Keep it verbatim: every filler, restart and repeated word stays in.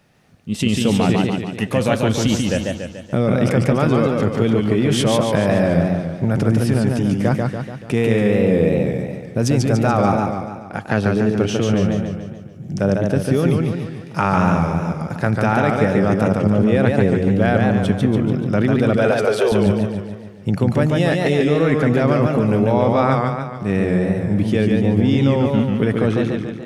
Sì, insomma, sì, sì, sì. Che cosa consiste? Allora, il Calcamaggio, per quello che io so, è una tradizione antica che la gente andava a casa delle persone dalle abitazioni a, a cantare che è arrivata la primavera, che l'inverno non c'è più, l'arrivo della bella stagione in compagnia, e loro ricambiavano con le uova, eh, un bicchiere di vino, quelle cose